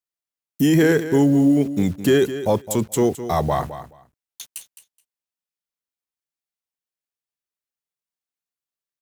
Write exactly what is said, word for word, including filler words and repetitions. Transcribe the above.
Ihe owuwu nke ọtụtụ agba.